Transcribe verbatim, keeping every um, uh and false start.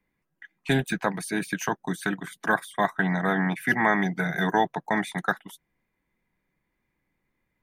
Hiljuti tabas Eestit šokk, kui selgus, et rahvusvaheline ravimifirma, mida Euroopa Komisjon kahtlustas